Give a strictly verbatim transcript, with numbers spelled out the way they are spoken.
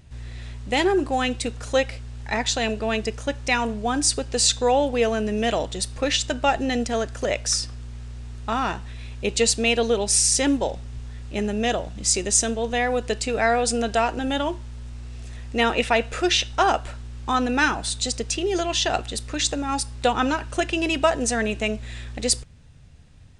Then I'm going to click, actually I'm going to click down once with the scroll wheel in the middle. Just push the button until it clicks. Ah, it just made a little symbol in the middle. You see the symbol there with the two arrows and the dot in the middle? Now if I push up on the mouse, just a teeny little shove, just push the mouse, don't, I'm not clicking any buttons or anything, I just